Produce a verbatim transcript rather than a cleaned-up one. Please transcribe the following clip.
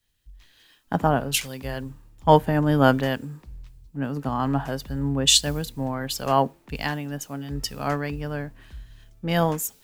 I thought it was really good. Whole family loved it. When it was gone, my husband wished there was more, so I'll be adding this one into our regular meals.